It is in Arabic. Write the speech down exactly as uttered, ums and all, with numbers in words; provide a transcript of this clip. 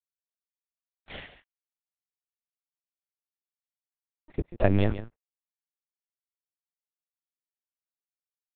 الثانية